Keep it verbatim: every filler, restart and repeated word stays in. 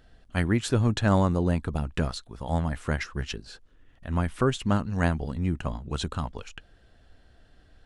I reached the hotel on the lake about dusk with all my fresh riches, and my first mountain ramble in Utah was accomplished.